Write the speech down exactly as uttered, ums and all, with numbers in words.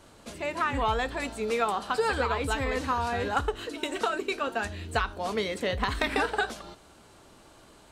車胎嘅話咧，推薦呢個黑色呢個 black 車胎啦，然之後呢個就係雜果味嘅車胎。